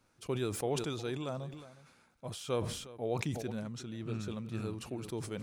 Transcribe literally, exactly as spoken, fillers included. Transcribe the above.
Jeg tror, de havde forestillet sig et eller andet, og så overgik det nærmest alligevel, selvom de havde utrolig store forventninger.